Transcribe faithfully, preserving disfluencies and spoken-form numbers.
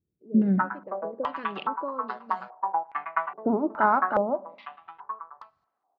Vậy Ừm. sau khi tập cũng cần giảm cân hả bạn? Có, có, có.